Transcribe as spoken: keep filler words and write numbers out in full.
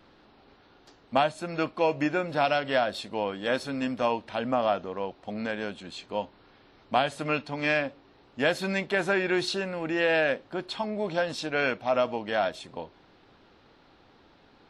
말씀 듣고 믿음 자라게 하시고 예수님 더욱 닮아가도록 복 내려 주시고 말씀을 통해 예수님께서 이루신 우리의 그 천국 현실을 바라보게 하시고